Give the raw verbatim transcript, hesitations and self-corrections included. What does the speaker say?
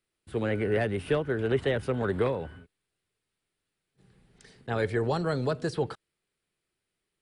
So when they had these shelters, at least they have somewhere to go. Now, if you're wondering what this will